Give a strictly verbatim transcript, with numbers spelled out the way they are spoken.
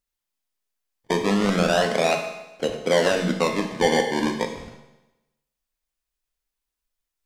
És un mineral rar que es troba en dipòsits de la fruita.